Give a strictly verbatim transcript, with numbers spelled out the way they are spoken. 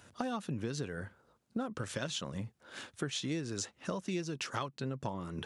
I often visit her, not professionally, for she is as healthy as a trout in a pond.